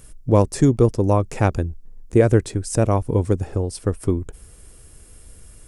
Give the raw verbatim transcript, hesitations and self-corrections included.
While two built a log cabin, the other two set off over the hills for food.